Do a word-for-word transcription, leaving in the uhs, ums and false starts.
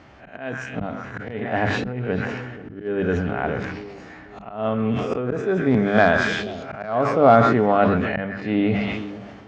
That's not great actually, but it really doesn't matter. Um, so this is the mesh. I also actually want an empty